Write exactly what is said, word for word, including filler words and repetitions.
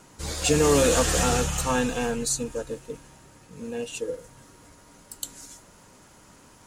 Generally of a kind and sympathetic nature.